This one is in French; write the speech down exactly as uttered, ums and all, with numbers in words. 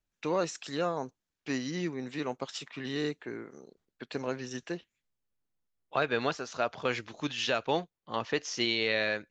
Toi, est-ce qu'il y a un pays ou une ville en particulier que, que tu aimerais visiter? Ouais, ben moi, ça se rapproche beaucoup du Japon. En fait, c'est euh,